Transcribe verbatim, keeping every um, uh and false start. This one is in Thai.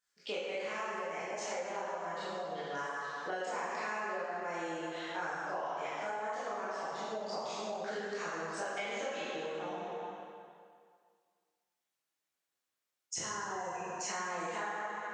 เก็บไปท่าเรือเนี่ยก็ใช้เวลาประมาณชั่วโมงหนึ่งละแล้วจากท่าเรือไปเกาะเนี่ยก็น่าจะประมาณสองชั่วโมงสองชั่วโมงครึ่งค่ะอันนี้สปีดโบ๊ทเนาะใช่ใช่ถ้า